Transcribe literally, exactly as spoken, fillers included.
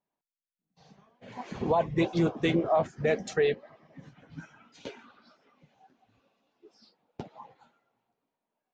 What did you think of that trip?